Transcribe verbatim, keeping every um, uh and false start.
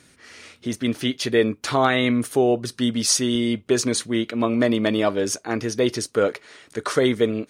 He's been featured in Time, Forbes, B B C, Business Week, among many, many others. And his latest book, The Craving